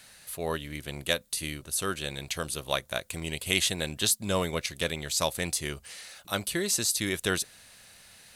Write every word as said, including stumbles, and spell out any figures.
before you even get to the surgeon in terms of like that communication and just knowing what you're getting yourself into. I'm curious as to if there's